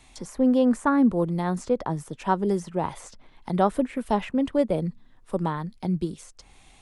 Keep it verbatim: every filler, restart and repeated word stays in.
A swinging signboard announced it as the Traveller's Rest and offered refreshment within for man and beast.